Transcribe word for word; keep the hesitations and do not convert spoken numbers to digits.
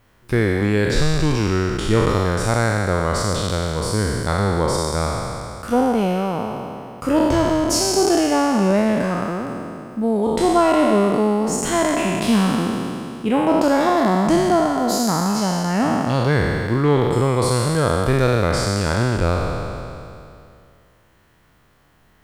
그때에 의해 창조주를 기억하며 살아야 한다고 말씀하신다는 것을 나눠보았습니다. 그런데요. 그런다고 친구들이랑 여행을 가고 뭐 오토바이를 몰고 스타일을 좋게 하고 이런 것들을 하면 안 된다는 것은 아니지 않나요? 아, 네. 물론 그런 것을 하면 안 된다는 말씀이 아닙니다.